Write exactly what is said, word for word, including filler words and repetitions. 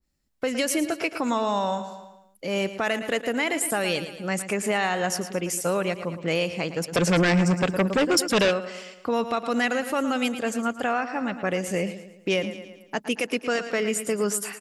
Pues yo siento que como eh, para entretener está bien, no es que sea la super historia compleja y los personajes súper complejos, pero como para poner de fondo mientras uno trabaja me parece bien. ¿A ti qué tipo de pelis te gusta?